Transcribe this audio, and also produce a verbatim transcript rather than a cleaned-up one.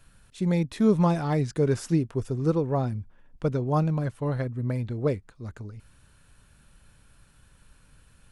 She made two of my eyes go to sleep with a little rhyme, but the one in my forehead remained awake, luckily.